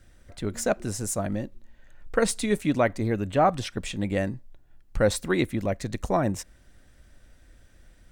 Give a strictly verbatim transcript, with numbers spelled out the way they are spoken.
To accept this assignment, press two if you'd like to hear the job description again. Press three if you'd like to decline.